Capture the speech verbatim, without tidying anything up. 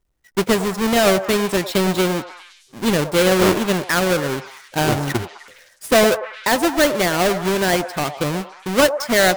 Because as we know, things are changing, you know, daily, even hourly. Um, so as of right now, you and I talking, what tariff